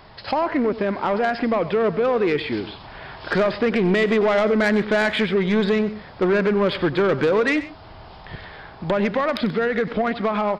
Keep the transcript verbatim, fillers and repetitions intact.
talking with him, I was asking about durability issues. Because I was thinking maybe why other manufacturers were using the ribbon was for durability. But he brought up some very good points about how